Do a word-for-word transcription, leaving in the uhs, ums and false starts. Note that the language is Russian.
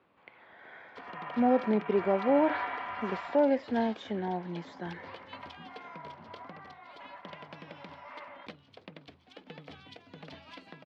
Модный приговор, бессовестная чиновница.